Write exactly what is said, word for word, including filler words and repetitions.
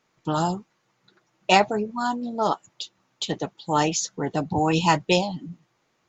blow, everyone looked to the place where the boy had been.